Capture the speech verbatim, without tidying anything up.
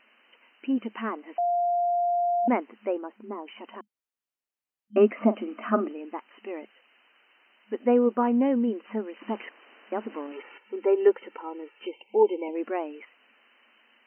Peter Pan has meant that they must now shut up. They accepted it humbly in that spirit, but they were by no means so respectful as the other boys, whom they looked upon as just ordinary braves.